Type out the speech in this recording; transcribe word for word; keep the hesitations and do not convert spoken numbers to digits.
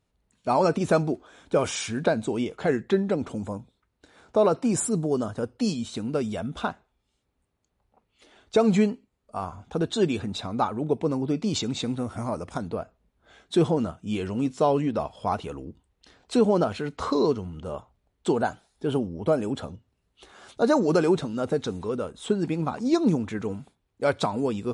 然后呢，第三步叫实战作业，开始真正冲锋。到了第四步呢，叫地形的研判。将军啊，他的智力很强大，如果不能够对地形形成很好的判断，最后呢也容易遭遇到滑铁卢。最后呢是特种的作战，这是五段流程。那这五段流程呢，在整个的孙子兵法应用之中，要掌握一个